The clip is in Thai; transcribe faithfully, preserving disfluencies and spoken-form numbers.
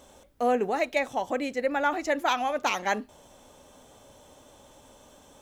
เออหรือว่าให้แกขอเขาดีจะได้มาเล่าให้ฉันฟังว่ามันต่างกัน